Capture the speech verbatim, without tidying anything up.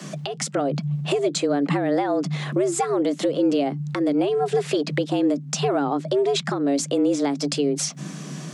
The exploit, hitherto unparalleled, resounded through India, and the name of Lafitte became the terror of English commerce in these latitudes.